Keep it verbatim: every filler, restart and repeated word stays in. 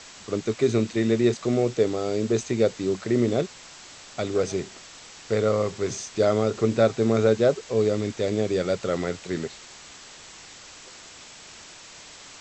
Pronto que es un thriller y es como tema investigativo criminal, algo así. Pero pues ya más contarte más allá, obviamente dañaría la trama del thriller.